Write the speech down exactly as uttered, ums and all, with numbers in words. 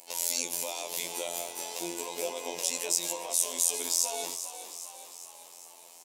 Viva a Vida, um programa com dicas e informações sobre saúde.